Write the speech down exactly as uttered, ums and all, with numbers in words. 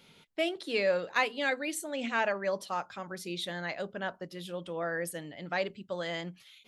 Thank you. I, you know, I recently had a real talk conversation. I opened up the digital doors and invited people in.